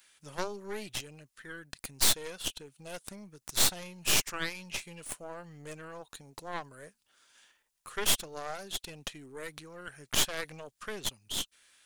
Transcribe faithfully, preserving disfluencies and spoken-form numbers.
The whole region appeared to consist of nothing but the same strange uniform mineral conglomerate, crystallized into regular hexagonal prisms.